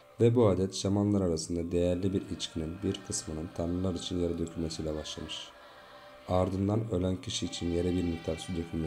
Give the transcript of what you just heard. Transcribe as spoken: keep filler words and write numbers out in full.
Ve bu adet şamanlar arasında değerli bir içkinin bir kısmının tanrılar için yere dökülmesiyle başlamış. Ardından ölen kişi için yere bir miktar su dökülmesi